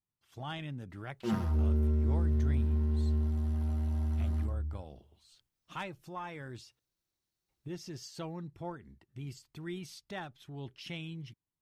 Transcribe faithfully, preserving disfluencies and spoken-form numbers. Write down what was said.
flying in the direction of your dreams and your goals. High flyers, this is so important. These three steps will change